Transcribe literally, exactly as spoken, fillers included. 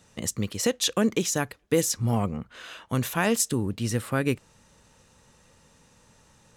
ist Miki Sitsch und ich sag bis morgen. Und falls du diese Folge